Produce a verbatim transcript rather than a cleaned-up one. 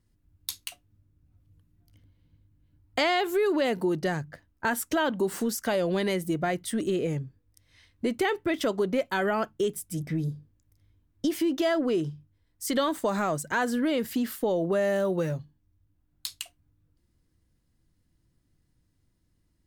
Everywhere go dark as cloud go full sky on Wednesday by two a.m. The temperature go dey around eight degrees. If you get way, sit down for house as rain fit fall well well.